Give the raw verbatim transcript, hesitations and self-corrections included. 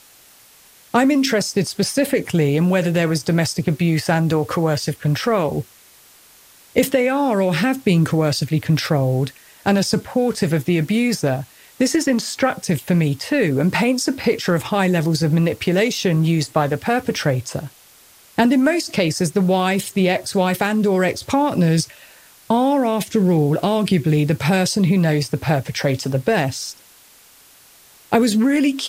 I'm interested specifically in whether there was domestic abuse and or coercive control. If they are or have been coercively controlled and are supportive of the abuser, this is instructive for me too and paints a picture of high levels of manipulation used by the perpetrator. And in most cases, the wife, the ex-wife and or ex-partners are, after all, arguably the person who knows the perpetrator the best. I was really